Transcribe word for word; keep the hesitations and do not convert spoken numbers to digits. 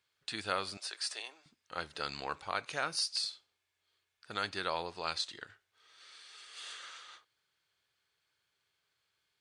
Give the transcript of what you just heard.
two thousand sixteen, I've done more podcasts than I did all of last year.